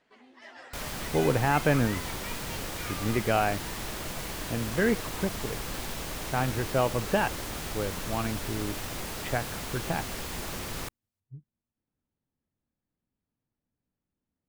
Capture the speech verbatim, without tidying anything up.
What would happen is you'd meet a guy and very quickly find yourself obsessed with wanting to check for text.